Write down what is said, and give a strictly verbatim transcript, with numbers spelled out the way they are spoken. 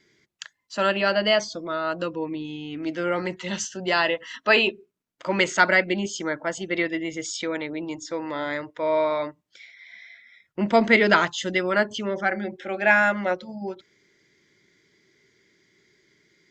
Sono arrivata adesso, ma dopo mi, mi dovrò mettere a studiare. Poi, come saprai benissimo, è quasi periodo di sessione, quindi insomma è un po', un po' un periodaccio. Devo un attimo farmi un programma, tutto.